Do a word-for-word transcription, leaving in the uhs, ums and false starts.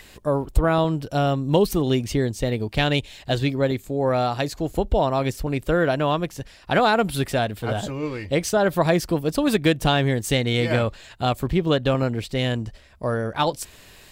around um, most of the leagues here in San Diego County as we get ready for uh, high school football on August twenty-third. I know I'm ex- I know Adam's excited for that. Absolutely. Excited for high school. It's always a good time here in San Diego yeah. uh, for people that don't understand or are out